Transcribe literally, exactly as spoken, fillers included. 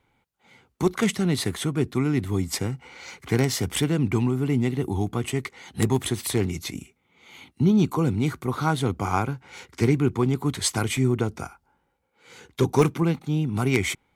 Pod kaštany se k sobě tulili dvojice, které se předem domluvili někde u houpaček nebo před střelnicí. Nyní kolem nich procházel pár, který byl poněkud staršího data. To korpulentní Marie